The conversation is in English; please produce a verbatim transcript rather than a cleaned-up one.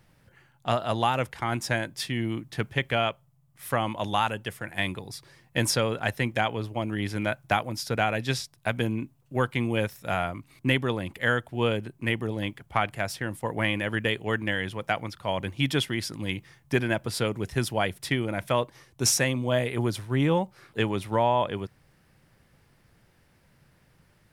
a, a lot of content to to pick up from a lot of different angles. And so I think that was one reason that that one stood out. I just, I've been working with um, NeighborLink, Eric Wood, NeighborLink podcast here in Fort Wayne. Everyday Ordinary is what that one's called. And he just recently did an episode with his wife too. And I felt the same way. It was real. It was raw. It was